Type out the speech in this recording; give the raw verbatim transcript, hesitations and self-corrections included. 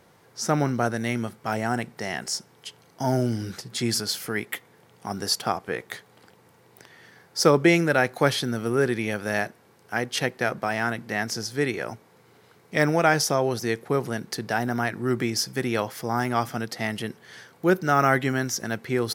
Someone by the name of Bionic Dance owned Jesus Freak on this topic. So being that I questioned the validity of that, I checked out Bionic Dance's video. And what I saw was the equivalent to Dynamite Ruby's video flying off on a tangent with non-arguments and appeals